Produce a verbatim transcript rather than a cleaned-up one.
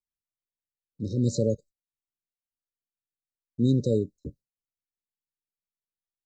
محمد صلاح. مين طيب؟